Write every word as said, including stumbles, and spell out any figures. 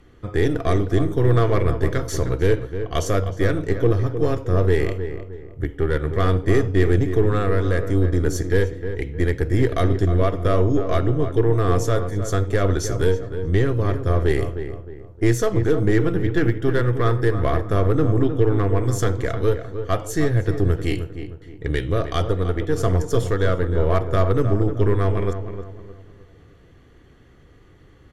තෙන් අලුතින් කොරෝනා වර්ණ දෙකක් සමග අසාධ්‍යයන් එකොළහක් වාර්තා වේ. වික්ටෝරියානු ප්‍රාන්තයේ දෙවැනි කොරෝනා රැල්ල ඇති වූ දින සිට එක් දිනකදී අලුතින් වාර්තා වූ අඩුම කොරෝනා අසාධ්‍යයන් සංඛ්‍යාව ලෙසද මෙය වාර්තා වේ. ඒ සමග මේ වන විට වික්ටෝරියානු ප්‍රාන්තයෙන් වාර්තා වන මුළු කොරෝනා වර්ණ සංඛ්‍යාව හත්සිය හැට තුනකි. එමෙන්ම අද වන විට සමස්ත ඕස්ට්‍රේලියාවෙන්ම වාර්තා වන මුළු කොරෝනා වර්ණ